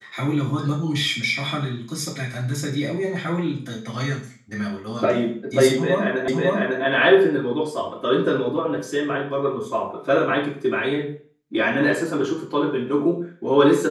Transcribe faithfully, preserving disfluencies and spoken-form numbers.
حاول لو هو دماغه مش مش رايحة للقصة بتاعة هندسة دي أوي يعني حاول ت تغيّر دماغه، اللي هو طيب دي طيب صعوبة أنا أنا أنا عارف إن الموضوع صعب، طب أنت الموضوع نفسيًا معاك برّه إنه صعب، فرَق معاك اجتماعيًا؟ يعني أنا أساسًا باشوف الطالب منكم وهو لسه